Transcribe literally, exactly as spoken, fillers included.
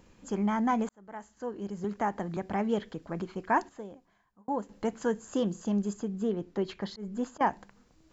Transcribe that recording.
Анализ образцов и результатов для проверки квалификации ГОСТ пятьсот семь семьдесят девять точка шестьдесят.